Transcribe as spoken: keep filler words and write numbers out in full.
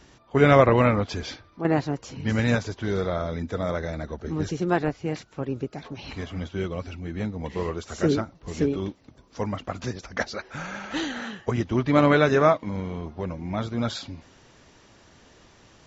Julia Navarro, buenas noches. Buenas noches. Bienvenida a este estudio de la linterna de la cadena COPE. Muchísimas es, gracias por invitarme. Que es un estudio que conoces muy bien, como todos los de esta sí, casa, porque sí. tú formas parte de esta casa. Oye, tu última novela lleva, uh, bueno, más de unas